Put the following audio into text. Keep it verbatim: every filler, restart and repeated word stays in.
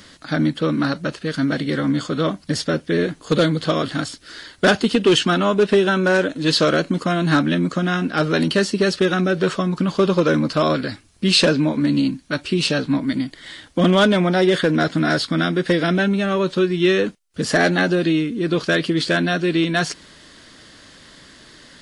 همینطور محبت پیغمبر گرامی خدا نسبت به خدای متعال هست. وقتی که دشمنا به پیغمبر جسارت میکنن، حمله میکنن، اولین کسی که از پیغمبر دفاع میکنه خود خدای متعاله، بیش از مؤمنین و پیش از مؤمنین. به عنوان نمونه اگه خدمتتون عرض کنم، به پیغمبر میگن آقا تو دیگه پسر نداری، یه دختر که بیشتر نداری، نسل